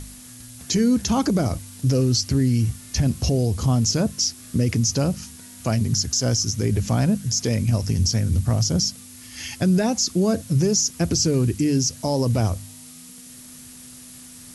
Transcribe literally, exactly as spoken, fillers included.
to talk about those three tentpole concepts: making stuff, finding success as they define it, and staying healthy and sane in the process. And that's what this episode is all about.